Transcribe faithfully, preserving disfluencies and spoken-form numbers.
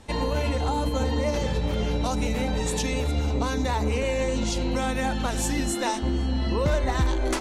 Walking in the street, underage, brother, my sister, hola.